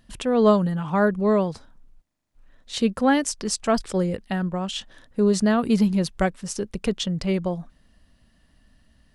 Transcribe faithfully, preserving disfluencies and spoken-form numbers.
left her alone in a hard world. She glanced distrustfully at Ambrosch, who was now eating his breakfast at the kitchen table.